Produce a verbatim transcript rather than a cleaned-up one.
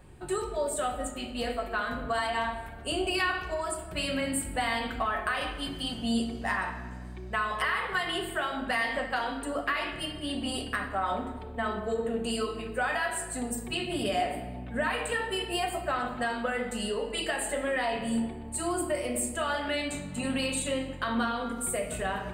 to post office P P F account via India Post Payments Bank or I P P B app. Now add money from bank account to I P P B account. Now go to D O P products, choose P P F, write your P P F account number, D O P customer I D, choose the installment, duration, amount, et cetera.